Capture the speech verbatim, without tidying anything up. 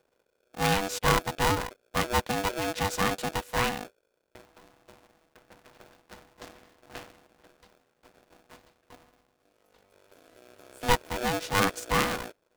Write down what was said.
We install the door by looking the hinges onto the frame. Flip the hinge locks down